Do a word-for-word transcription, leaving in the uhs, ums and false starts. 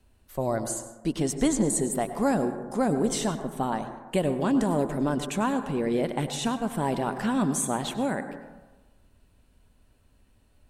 Forms, because businesses that grow, grow with Shopify. Get a one dollar per month trial period at shopify dot com slash work.